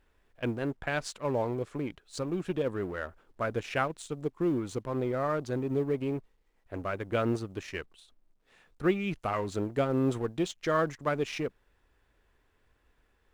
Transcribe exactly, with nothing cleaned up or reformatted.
and then passed along the fleet, saluted everywhere by the shouts of the crews upon the yards and in the rigging, and by the guns of the ships. Three thousand guns were discharged by the ship,